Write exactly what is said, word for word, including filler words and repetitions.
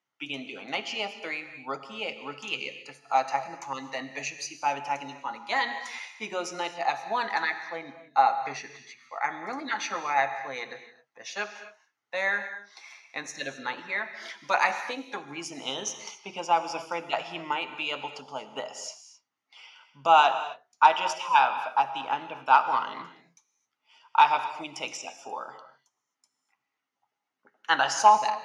begin doing. Knight g f three, rook e eight, rook e eight, uh, attacking the pawn, then bishop c five, attacking the pawn again. He goes knight to f one, and I play uh, bishop to g four. I'm really not sure why I played bishop there instead of knight here, but I think the reason is because I was afraid that he might be able to play this. But I just have, at the end of that line, I have queen takes f four. And I saw that.